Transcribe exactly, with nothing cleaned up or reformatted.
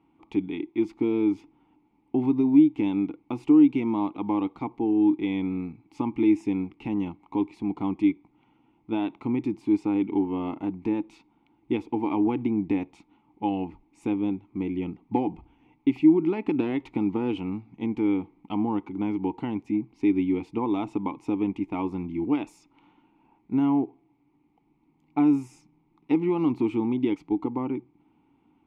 today is because over the weekend, a story came out about a couple in some place in Kenya called Kisumu County that committed suicide over a debt, yes, over a wedding debt of seven million bob. If you would like a direct conversion into a more recognizable currency, say the U S dollar, that's about seventy thousand U S. Now, as everyone on social media spoke about it,